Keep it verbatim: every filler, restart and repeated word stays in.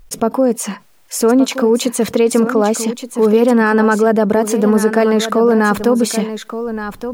Успокоиться. Сонечка учится в третьем классе. Уверена, она могла добраться до музыкальной школы на автобусе.